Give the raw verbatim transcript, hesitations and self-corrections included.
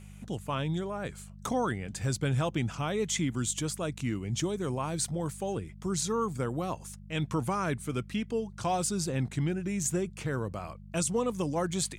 Simplifying your life. Corient has been helping high achievers just like you enjoy their lives more fully, preserve their wealth, and provide for the people, causes, and communities they care about. As one of the largest